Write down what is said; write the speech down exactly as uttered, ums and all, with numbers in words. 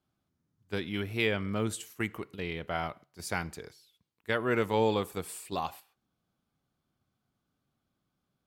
that you hear most frequently about DeSantis? Get rid of all of the fluff.